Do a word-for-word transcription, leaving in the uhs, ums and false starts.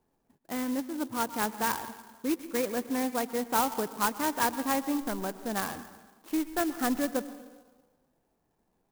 And this is a podcast ad. Reach great listeners like yourself with podcast advertising from Libsyn Ads. Choose from hundreds of